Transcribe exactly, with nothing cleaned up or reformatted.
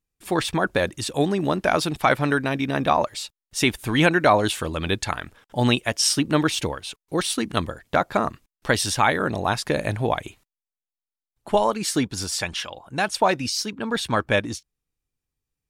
four smart bed is only one thousand five hundred ninety-nine dollars. Save three hundred dollars for a limited time, only at Sleep Number stores or sleep number dot com. Prices higher in Alaska and Hawaii. Quality sleep is essential, and that's why the Sleep Number smart bed is